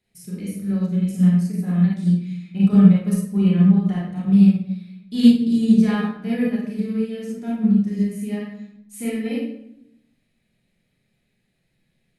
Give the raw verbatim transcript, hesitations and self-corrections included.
Esto es, los venezolanos que estaban aquí en Colombia, pues, pudieron votar también. Y y ya, de verdad que yo veía eso tan bonito, yo decía: "Se ve".